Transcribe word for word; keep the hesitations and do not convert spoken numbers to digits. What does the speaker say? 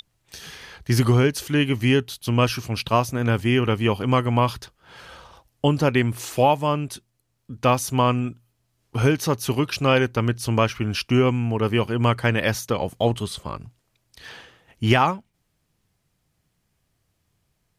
Diese Gehölzpflege wird zum Beispiel von Straßen N R W oder wie auch immer gemacht, unter dem Vorwand, dass man Hölzer zurückschneidet, damit zum Beispiel in Stürmen oder wie auch immer keine Äste auf Autos fahren. Ja,